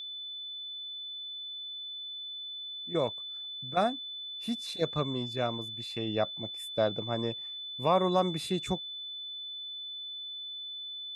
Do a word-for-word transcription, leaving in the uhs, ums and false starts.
Yok. Ben hiç yapamayacağımız bir şey yapmak isterdim. Hani var olan bir şeyi çok